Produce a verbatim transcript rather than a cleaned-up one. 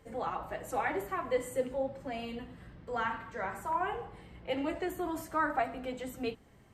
Simple outfit. So I just have this simple plain black dress on, and with this little scarf, I think it just makes